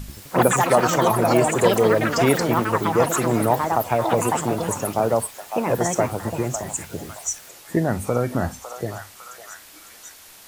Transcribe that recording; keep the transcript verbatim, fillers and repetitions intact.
Und das ist, glaube ich, schon auch eine Geste der Loyalität gegenüber dem jetzigen noch Parteivorsitzenden Christian Waldorf, der bis zweitausendvierundzwanzig gewählt ist. Vielen Dank, Frederik Meis. Gerne.